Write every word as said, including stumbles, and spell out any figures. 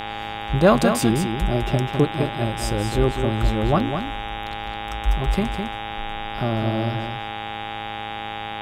Delta T, I can put it as uh, zero point zero one. Okay. Uh,